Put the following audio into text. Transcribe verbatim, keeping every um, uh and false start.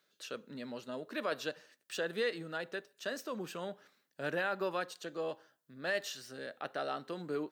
Trze- nie można ukrywać, że w przerwie United często muszą reagować, czego mecz z Atalantą był